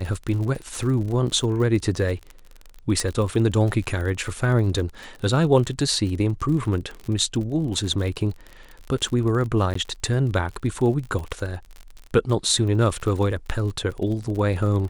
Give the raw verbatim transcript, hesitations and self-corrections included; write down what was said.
have been wet through once already today. We set off in the donkey carriage for Farringdon, as I wanted to see the improvement Mister Walls is making, but we were obliged to turn back before we got there, but not soon enough to avoid a pelter all the way home.